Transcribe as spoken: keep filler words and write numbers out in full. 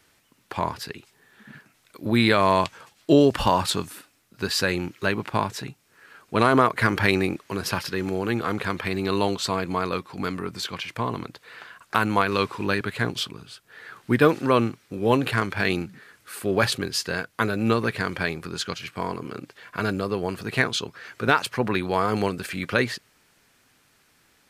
party. We are all part of the same Labour Party. When I'm out campaigning on a Saturday morning, I'm campaigning alongside my local member of the Scottish Parliament and my local Labour councillors. We don't run one campaign for Westminster and another campaign for the Scottish Parliament and another one for the council. But that's probably why I'm one of the few places